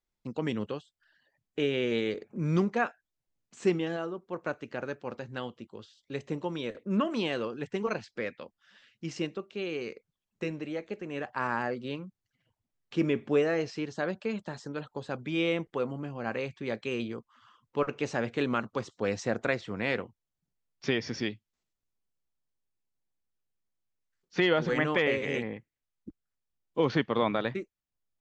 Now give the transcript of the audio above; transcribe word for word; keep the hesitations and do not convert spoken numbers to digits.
cinco minutos. Eh, nunca se me ha dado por practicar deportes náuticos. Les tengo miedo. No miedo, les tengo respeto. Y siento que tendría que tener a alguien que me pueda decir, ¿sabes qué? Estás haciendo las cosas bien, podemos mejorar esto y aquello, porque sabes que el mar pues puede ser traicionero. Sí, sí, sí. Sí, Bueno, eh, básicamente... eh, Oh, sí, perdón, dale. sí,